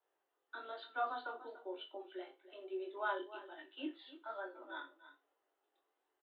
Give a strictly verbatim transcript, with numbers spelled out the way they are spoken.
En les proves del concurs complet, individual i per equips abandonà.